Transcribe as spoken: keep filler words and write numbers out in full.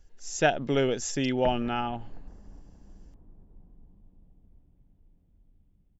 Set blue at C one now.